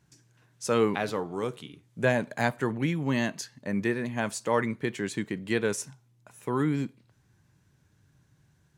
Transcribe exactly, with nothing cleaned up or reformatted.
So as a rookie, that after we went and didn't have starting pitchers who could get us through